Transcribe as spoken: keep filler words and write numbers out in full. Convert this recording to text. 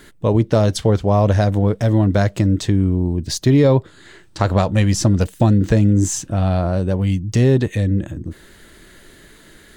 but we thought it's worthwhile to have everyone back into the studio, talk about maybe some of the fun things uh, that we did, and